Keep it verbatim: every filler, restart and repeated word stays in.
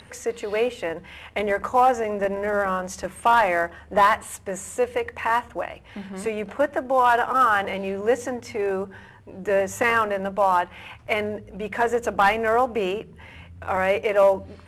situation, and you're causing the neurons to fire that specific pathway. Mm-hmm. So you put the baud on and you listen to the sound in the baud, and because it's a binaural beat, all right, it'll